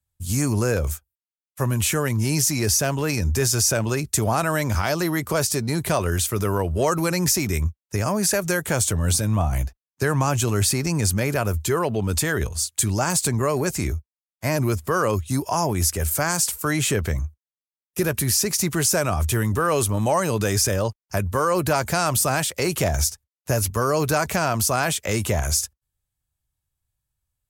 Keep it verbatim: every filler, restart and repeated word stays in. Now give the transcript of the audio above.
you live. From ensuring easy assembly and disassembly to honoring highly requested new colors for their award-winning seating, they always have their customers in mind. Their modular seating is made out of durable materials to last and grow with you. And with Burrow, you always get fast, free shipping. Get up to sixty percent off during Burrow's Memorial Day sale at burrow.com slash ACAST. That's burrow.com slash ACAST.